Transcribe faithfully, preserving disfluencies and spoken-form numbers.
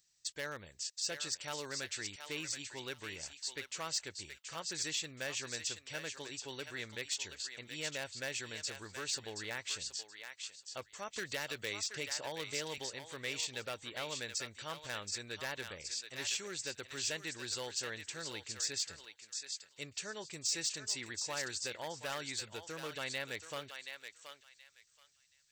Experiments, such as calorimetry, phase equilibria, spectroscopy, composition measurements of chemical equilibrium mixtures, and E M F measurements of reversible reactions. A proper database takes all available information about the elements and compounds in the database, and assures that the presented results are internally consistent. Internal consistency requires that all values of the thermodynamic function